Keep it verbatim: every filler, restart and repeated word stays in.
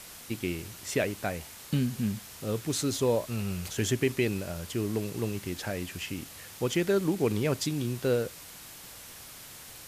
给下一代，嗯嗯，而不是说嗯随随便便呃就弄弄一碟菜出去。我觉得如果你要经营的